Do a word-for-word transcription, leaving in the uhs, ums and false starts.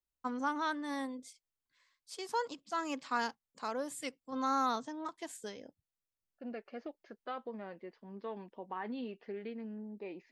감상하는 시- 시선 입장이 다, 다를 수 있구나 생각했어요. 근데 계속 듣다 보면 이제 점점 더 많이 들리는 게 있을